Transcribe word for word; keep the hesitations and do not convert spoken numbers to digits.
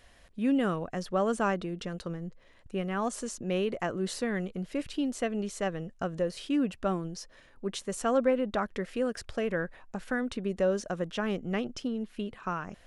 You know, as well as I do, gentlemen, the analysis made at Lucerne in fifteen seventy-seven of those huge bones, which the celebrated Doctor Felix Plater affirmed to be those of a giant nineteen feet high.